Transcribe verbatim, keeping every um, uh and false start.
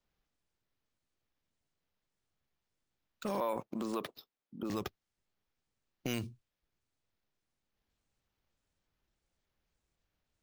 اه بالظبط بالظبط. مم.